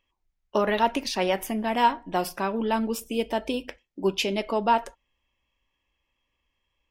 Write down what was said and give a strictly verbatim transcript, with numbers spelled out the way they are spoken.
Horregatik saiatzen gara dauzkagun lan guztietatik gutxieneko bat